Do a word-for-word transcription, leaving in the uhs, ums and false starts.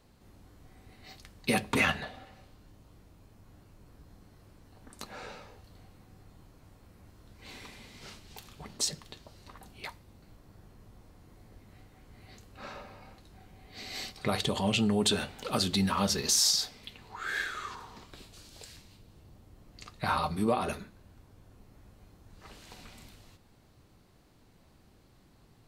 Erdbeeren. Und Zimt. Ja. Leichte Orangennote. Also die Nase ist erhaben über allem.